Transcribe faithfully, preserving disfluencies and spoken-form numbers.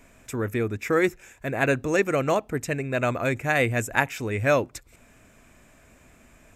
to reveal the truth, and added, "Believe it or not, pretending that I'm okay has actually helped."